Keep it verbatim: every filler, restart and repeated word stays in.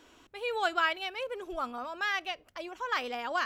ไม่ให้โวยวายนี่ไงไม่เป็นห่วงเหรอมาม่าแกอายุเท่าไหร่แล้วอะ